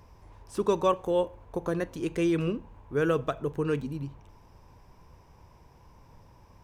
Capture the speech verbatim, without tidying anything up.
suka gorko koko natti e kaye mum welo baɗɗo ponoji ɗiɗi